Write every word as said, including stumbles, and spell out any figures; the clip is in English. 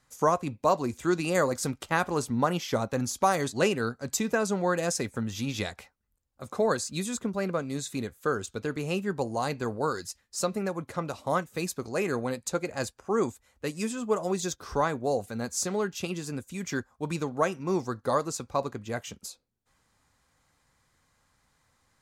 frothy bubbly through the air like some capitalist money shot that inspires, later, a two thousand word essay from Zizek. Of course, users complained about Newsfeed at first, but their behavior belied their words, something that would come to haunt Facebook later when it took it as proof that users would always just cry wolf and that similar changes in the future would be the right move regardless of public objections.